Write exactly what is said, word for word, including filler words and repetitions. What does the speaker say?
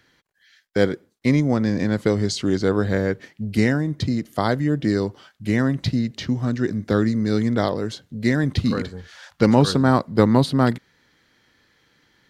that anyone in N F L history has ever had. Guaranteed five-year deal, guaranteed two hundred thirty million dollars, guaranteed. Crazy. The most Crazy. amount, the most amount